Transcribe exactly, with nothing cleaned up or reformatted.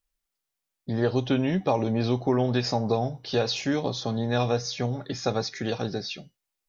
Il est retenu par le mésocolon descendant qui assure son innervation et sa vascularisation.